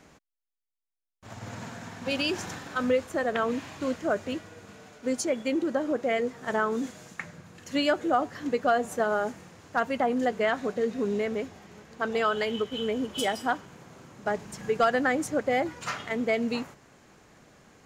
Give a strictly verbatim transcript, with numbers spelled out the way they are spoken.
We reached Amritsar around two thirty. We checked into the hotel around three o'clock because uh, काफ़ी time लग गया hotel ढूंढने में. हमने ऑनलाइन बुकिंग नहीं किया था, but we got a nice hotel and then we